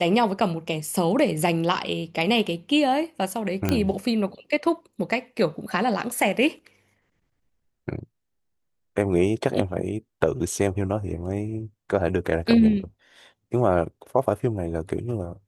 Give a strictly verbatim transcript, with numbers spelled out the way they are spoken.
đánh nhau với cả một kẻ xấu để giành lại cái này cái kia ấy, và sau đấy Ừ. thì bộ phim nó cũng kết thúc một cách kiểu cũng khá là lãng xẹt ấy. Ừ. Em nghĩ chắc em phải tự xem phim đó thì em mới có thể đưa ra Ừ. cảm nhận được. Nhưng mà có phải phim này là kiểu như là